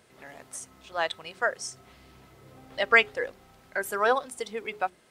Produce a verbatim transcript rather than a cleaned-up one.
It's July twenty-first. A breakthrough. As the Royal Institute rebuffed